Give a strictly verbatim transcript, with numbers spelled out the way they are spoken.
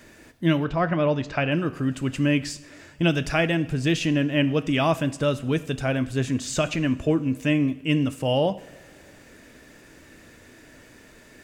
You know, we're talking about all these tight end recruits, which makes, you know, the tight end position and, and what the offense does with the tight end position such an important thing in the fall.